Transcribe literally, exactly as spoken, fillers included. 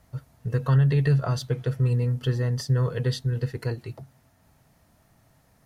The connotative aspect of meaning presents no additional difficulty.